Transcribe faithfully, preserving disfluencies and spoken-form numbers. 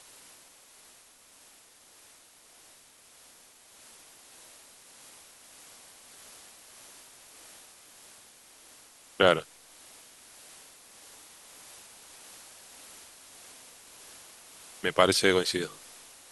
Claro. Me parece que coincido.